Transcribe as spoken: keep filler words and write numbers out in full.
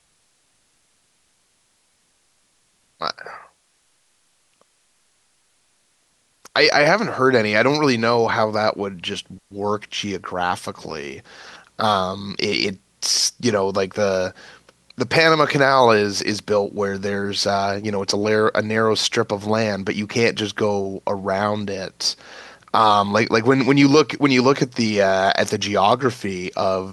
I, I haven't heard any. I don't really know how that would just work geographically. Um, it, it's, you know, like the the Panama Canal is is built where there's uh, you know, it's a layer, a narrow strip of land, but you can't just go around it. Um, like like when when you look when you look at the uh, at the geography of